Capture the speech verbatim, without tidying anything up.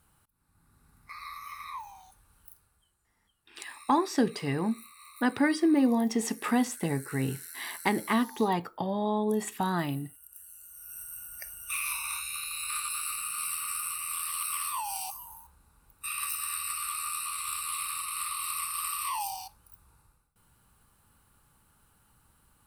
Also, too, a person may want to suppress their grief and act like all is fine.